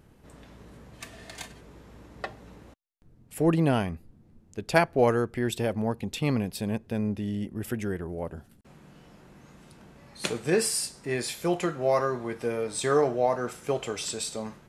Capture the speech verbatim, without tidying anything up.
forty-nine. The tap water appears to have more contaminants in it than the refrigerator water. So this is filtered water with a zero water filter system.